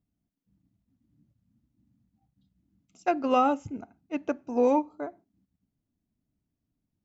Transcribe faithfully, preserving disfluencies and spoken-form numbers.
Согласна, это плохо.